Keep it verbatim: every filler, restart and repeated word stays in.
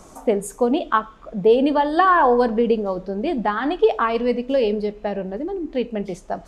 తెలుసుకొని దేనివల్ల over bleeding అవుతుంది, దానికి ఆయుర్వేదిక్లో ఏం చెప్పారు అన్నది మనం ట్రీట్మెంట్ ఇస్తాం.